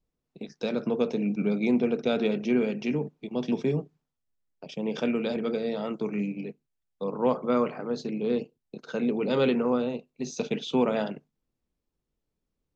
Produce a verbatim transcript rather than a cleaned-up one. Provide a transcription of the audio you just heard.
الثلاث نقط الباقيين دول قعدوا يأجلوا يأجلوا يمطلوا فيهم عشان يخلوا الأهلي بقى إيه عنده ال- الروح بقى والحماس اللي إيه تخلي والأمل إن هو إيه لسه في الصورة يعني.